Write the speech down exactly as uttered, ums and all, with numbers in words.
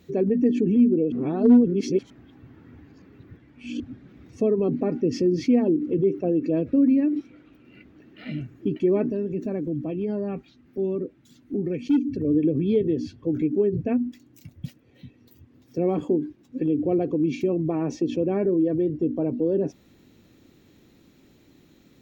Talmente sus libros forman parte esencial en esta declaratoria y que va a tener que estar acompañada por un registro de los bienes con que cuenta, trabajo en el cual la comisión va a asesorar, obviamente, para poder hacer